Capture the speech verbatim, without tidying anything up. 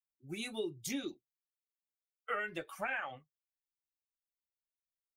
we will do earn the crown